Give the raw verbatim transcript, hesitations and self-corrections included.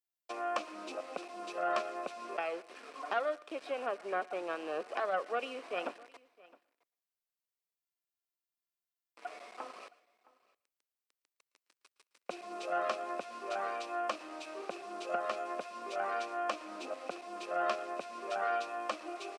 Ella's Kitchen has nothing on this. Ella, what do you think?